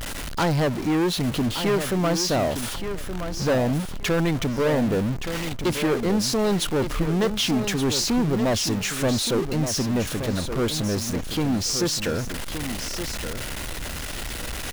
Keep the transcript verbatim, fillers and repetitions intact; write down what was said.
I have ears and can hear for myself. Then, turning to Brandon, if your insolence will permit you to receive a message from so insignificant a person as the king's sister,